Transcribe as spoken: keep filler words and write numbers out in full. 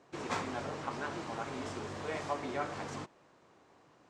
เราต้องทำหน้าที่ของเราให้ดีที่สุดเพื่อให้เขามียอดขายสูง